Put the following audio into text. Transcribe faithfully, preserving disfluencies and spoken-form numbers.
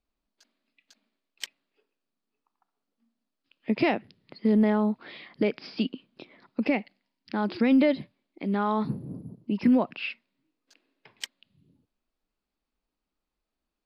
Okay, so now let's see. Okay, now it's rendered, and now we can watch.